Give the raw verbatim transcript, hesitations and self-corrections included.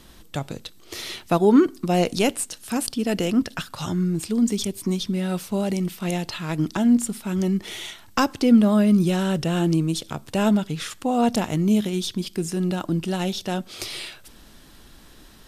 doppelt. Warum? Weil jetzt fast jeder denkt, ach komm, es lohnt sich jetzt nicht mehr vor den Feiertagen anzufangen. Ab dem neuen Jahr, da nehme ich ab, da mache ich Sport, da ernähre ich mich gesünder und leichter.